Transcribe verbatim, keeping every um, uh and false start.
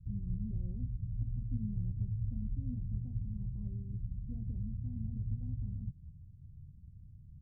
อืมเดี๋ยวสักพักหนึ่งเนี่ยเดี๋ยวเขาแฟนพี่เนี่ยเขาจะพาไปทัวร์สวนข้างๆเนาะเดี๋ยวค่อยว่ากันอ่ะ